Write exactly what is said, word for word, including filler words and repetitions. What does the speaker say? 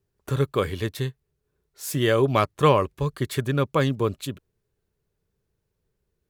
ଡାକ୍ତର କହିଲେ ଯେ ସିଏ ଆଉ ମାତ୍ର ଅଳ୍ପ କିଛି ଦିନ ପାଇଁ ବଞ୍ଚିବେ ।